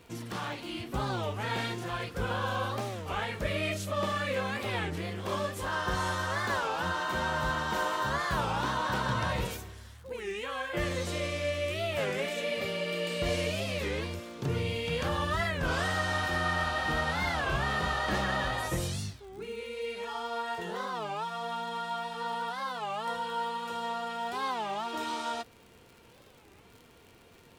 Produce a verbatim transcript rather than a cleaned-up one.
I evolve and I grow. I reach for your hand and hold tight. We are energy. We are us. We are love.